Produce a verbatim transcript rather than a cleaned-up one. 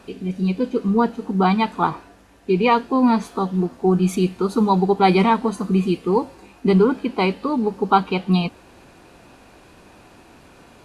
Definisinya itu muat cukup banyak lah. Jadi aku nge-stok buku di situ, semua buku pelajaran aku stok di situ. Dan dulu kita itu buku paketnya itu